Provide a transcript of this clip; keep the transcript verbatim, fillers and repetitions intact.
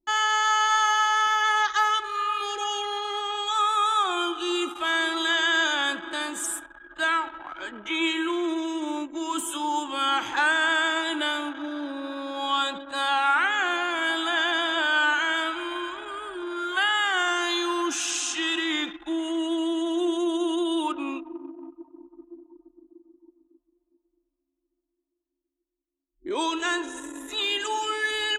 ينزل